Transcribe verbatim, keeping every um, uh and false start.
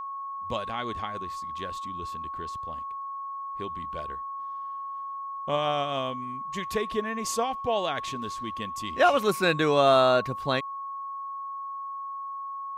But I would highly suggest you listen to Chris Plank. He'll be better. Um, did you take in any softball action this weekend, T? Yeah, I was listening to uh to Plank.